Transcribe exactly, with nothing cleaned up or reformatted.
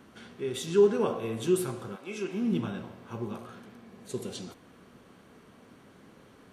市場ではじゅうさんからにじゅうにミリまでのハブが存在します。